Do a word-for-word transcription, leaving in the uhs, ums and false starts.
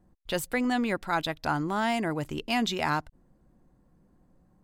Just bring them your project online or with the Angie app,